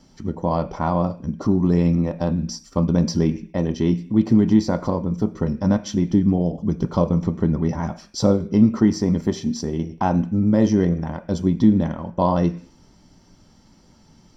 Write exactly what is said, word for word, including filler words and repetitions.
require power and cooling and fundamentally energy, we can reduce our carbon footprint and actually do more with the carbon footprint that we have. So increasing efficiency and measuring that as we do now by